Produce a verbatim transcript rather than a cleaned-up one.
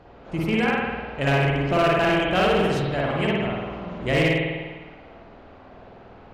Sicilia, el agricultor está limitado y necesita herramientas. Y ahí